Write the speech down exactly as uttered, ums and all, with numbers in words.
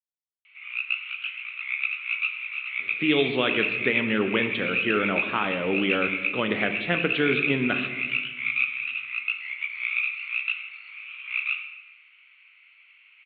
Feels like it's damn near winter here in Ohio. We are going to have temperatures in the...